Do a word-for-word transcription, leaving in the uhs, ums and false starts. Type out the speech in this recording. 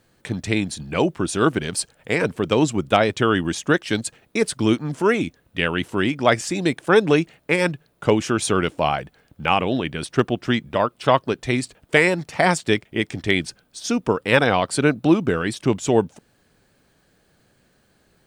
contains no preservatives, and for those with dietary restrictions, it's gluten-free, dairy-free, glycemic-friendly, and kosher certified. Not only does Triple Treat dark chocolate taste fantastic, it contains super antioxidant blueberries to absorb